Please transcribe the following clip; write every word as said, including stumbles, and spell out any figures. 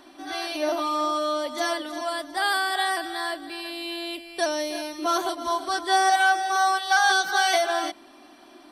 دی ہو جلوہ دار نبی تی محبوب در مولا خیر